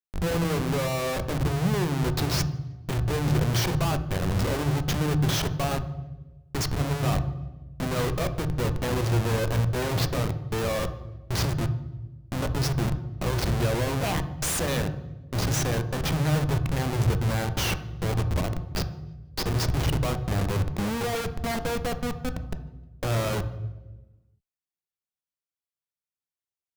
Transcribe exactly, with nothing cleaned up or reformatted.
corner of, uh, of the room that just brings in Shabbat there. There's always a tune of the Shabbat is coming up. You know, up at the banners are there, and they're stunning. They are, this is the, this is the, oh, it's a yellow? Sand. Sand. This is sand. And you have the candles that match all the products. So this is the Shabbat candle. Do you know what candle that is? Uh,